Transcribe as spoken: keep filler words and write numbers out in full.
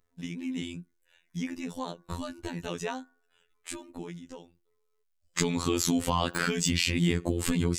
零零零，一个电话宽带到家。中国移动。中核苏发科技实业股份有限